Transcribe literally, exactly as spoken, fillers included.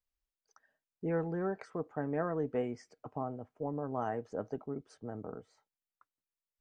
Their lyrics were primarily based upon the former lives of the group's members.